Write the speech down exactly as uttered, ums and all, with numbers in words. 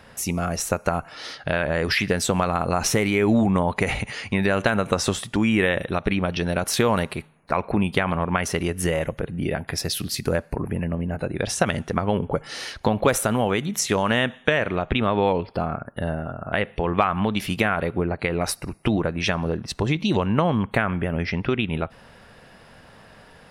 è stata eh, è uscita insomma la, la serie uno, che in realtà è andata a sostituire la prima generazione, che alcuni chiamano ormai serie zero, per dire, anche se sul sito Apple viene nominata diversamente. Ma comunque con questa nuova edizione per la prima volta eh, Apple va a modificare quella che è la struttura, diciamo, del dispositivo. Non cambiano i cinturini, la